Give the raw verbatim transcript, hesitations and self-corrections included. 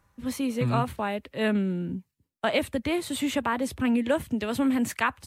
Præcis, ikke? Mm. Off-White. Øhm, og efter det, så synes jeg bare, det sprang i luften. Det var som om, han skabte